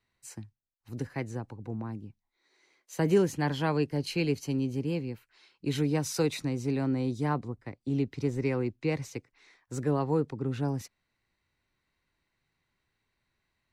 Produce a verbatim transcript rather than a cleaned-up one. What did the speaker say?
вдыхать запах бумаги. Садилась на ржавые качели в тени деревьев и, жуя сочное зеленое яблоко или перезрелый персик, с головой погружалась